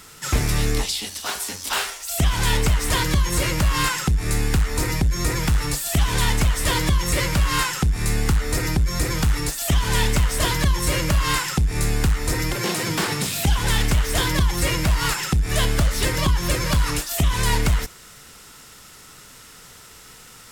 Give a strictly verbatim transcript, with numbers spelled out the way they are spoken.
двадцать два. Все надежда на тебя. Все надежда на тебя. Все надежда на тебя. Все надежда на тебя. две тысячи двадцать два.